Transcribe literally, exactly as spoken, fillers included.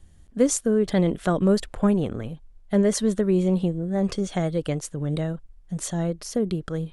This the lieutenant felt most poignantly, and this was the reason he leant his head against the window and sighed so deeply.